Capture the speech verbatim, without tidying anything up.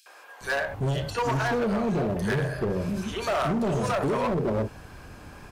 で、日東早川って今どうなるか